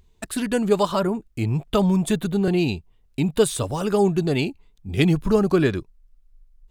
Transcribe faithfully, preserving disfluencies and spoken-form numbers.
Tax return వ్యవహారం ఇంత ముంచెత్తుతుందని, ఇంత సవాలుగా ఉంటుందని నేనెప్పుడూ అనుకోలేదు!